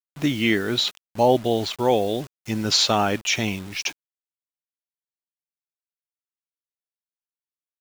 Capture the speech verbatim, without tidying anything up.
the years, Bulbul's role in the side changed.